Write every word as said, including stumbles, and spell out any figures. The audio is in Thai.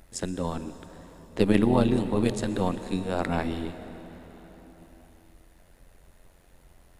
สันดรแต่ไม่รู้ว่าเรื่องพระเวสสันดรคืออะไร